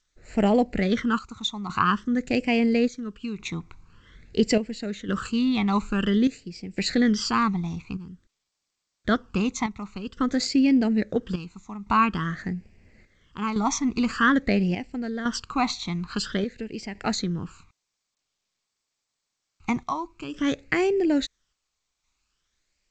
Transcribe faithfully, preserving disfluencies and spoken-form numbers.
Vooral op regenachtige zondagavonden keek hij een lezing op YouTube. Iets over sociologie en over religies in verschillende samenlevingen. Dat deed zijn profeetfantasieën dan weer opleven voor een paar dagen. En hij las een illegale P D F van The Last Question, geschreven door Isaac Asimov. En ook keek hij eindeloos